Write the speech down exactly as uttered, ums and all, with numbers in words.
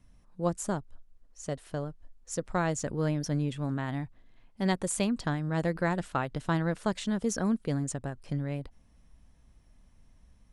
"What's up?" said Philip, surprised at William's unusual manner, and at the same time rather gratified to find a reflection of his own feelings about Kinraid.